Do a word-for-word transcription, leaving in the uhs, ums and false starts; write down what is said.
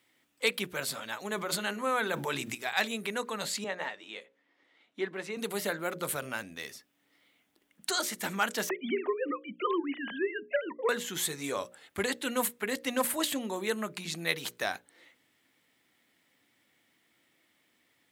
X persona, una persona nueva en la política, alguien que no conocía a nadie. Y el presidente fuese Alberto Fernández. Todas estas marchas... ¿Cuál sucedió? Pero, esto no, pero este no fuese un gobierno kirchnerista.